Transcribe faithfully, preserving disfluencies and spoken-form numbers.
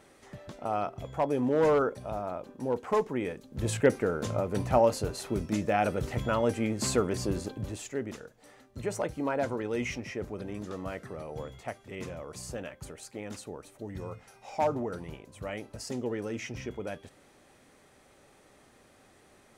Uh, probably a more, uh, more appropriate descriptor of Intelisys would be that of a technology services distributor. Just like you might have a relationship with an Ingram Micro or a Tech Data or Synnex or ScanSource for your hardware needs, right? A single relationship with that